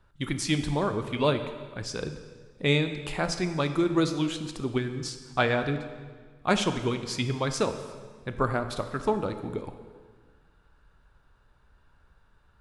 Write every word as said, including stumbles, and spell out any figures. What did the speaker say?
You can see him tomorrow if you like, I said, and casting my good resolutions to the winds, I added, I shall be going to see him myself, and perhaps Doctor Thorndyke will go.